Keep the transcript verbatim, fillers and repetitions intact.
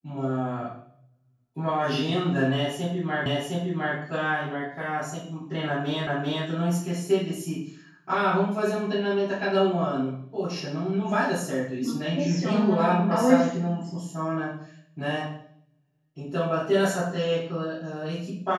uma uma agenda, né, sempre marcar e marcar, sempre um treinamento, não esquecer desse: "Ah, vamos fazer um treinamento a cada um ano". Poxa, não não vai dar certo Não isso, né, a gente viu funciona, lá no não é passado que não eficiente. funciona, né. Então bater nessa tecla, hã, equipar